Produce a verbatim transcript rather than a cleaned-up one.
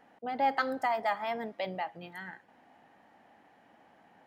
ไม่ได้ตั้งใจจะให้มันเป็นแบบเนี้ย